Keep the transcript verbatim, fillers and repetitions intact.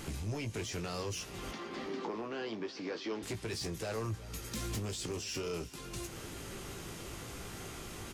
muy impresionados con una investigación que presentaron nuestros uh,